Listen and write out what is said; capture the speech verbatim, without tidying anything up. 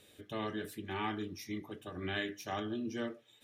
Vittoria finale in cinque tornei Challenger